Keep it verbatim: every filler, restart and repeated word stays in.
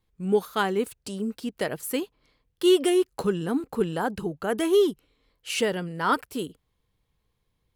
مخالف ٹیم کی طرف سے کی گئی کھلم کھلا دھوکہ دہی شرمناک تھی۔